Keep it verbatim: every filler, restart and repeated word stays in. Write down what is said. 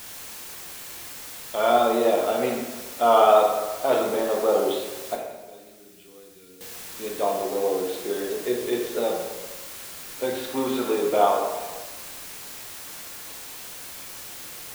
Uh, yeah, I mean, uh, as a band of Letters, I think that you would enjoy the, the Don DeLillo experience. It, it's uh, exclusively about